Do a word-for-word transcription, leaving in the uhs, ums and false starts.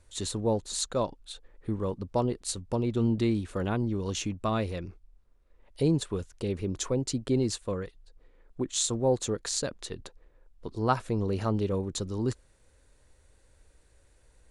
to Sir Walter Scott, who wrote the Bonnets of Bonnie Dundee for an annual issued by him. Ainsworth gave him twenty guineas for it, which Sir Walter accepted, but laughingly handed over to the lit